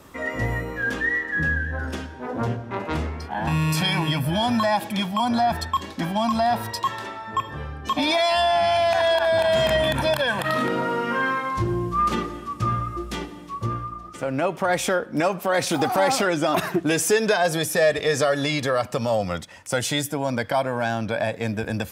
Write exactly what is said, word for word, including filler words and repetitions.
Two. You've one left. You've one left. You've one left. Yay! You did it. So no pressure, no pressure. The pressure is on. Lucinda, as we said, is our leader at the moment. So she's the one that got around uh, in the in the.